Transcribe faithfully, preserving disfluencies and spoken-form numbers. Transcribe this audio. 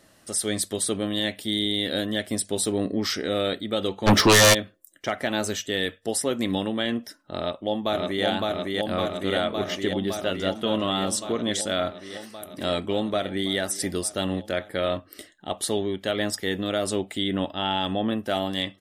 sa svojím spôsobom nejaký, nejakým spôsobom už iba dokončuje. Čaká nás ešte posledný monument, Lombardia, Lombardia, Lombardia, ktorá určite bude stáť za to. No a skôr než sa k Lombardii jazdci dostanú, tak absolvujú talianske jednorázovky. No a momentálne